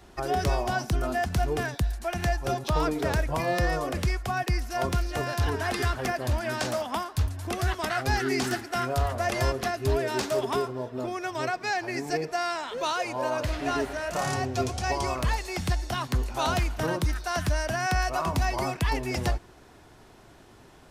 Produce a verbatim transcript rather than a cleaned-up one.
उनकी बड़ी से मन दरिया के खोया लोहा खून मरा बह नहीं सकता दरिया के खोया लोहा खून मरा बह नहीं सकता भाई तेरा गुंडा सर तुम कहीं रह नहीं सकता भाई तेरा जितना सर तुम कहीं रह नहीं सकता।